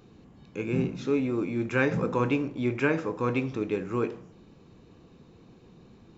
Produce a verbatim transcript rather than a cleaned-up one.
okay so you you drive according you drive according to the road